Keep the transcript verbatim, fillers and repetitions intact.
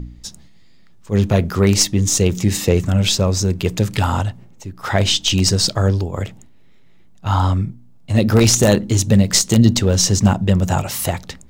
For it is by grace we've been saved through faith, not ourselves, the gift of God, through Christ Jesus our Lord. Um, and that grace that has been extended to us has not been without effect.